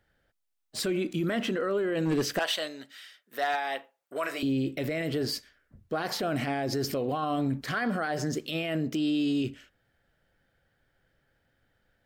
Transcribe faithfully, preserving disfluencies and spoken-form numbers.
So you, you mentioned earlier in the discussion that one of the advantages Blackstone has is the long time horizons and the